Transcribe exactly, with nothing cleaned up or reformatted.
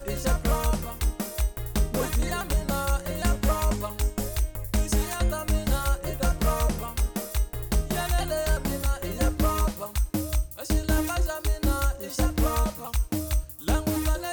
It's a problem. With the Amina, it's a problem. It's the Amina, it's a problem. Yelele Amina, it's a problem. Ashila Amina, it's a problem.